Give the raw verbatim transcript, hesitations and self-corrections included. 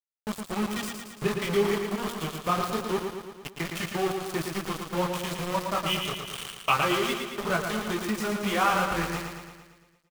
defendeu recursos para o setor e criticou os excessivos cortes no orçamento. Para ele, o Brasil precisa ampliar a presença